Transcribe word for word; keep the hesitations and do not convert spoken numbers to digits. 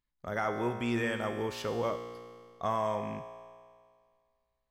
Like, I will be there and I will show up. Um,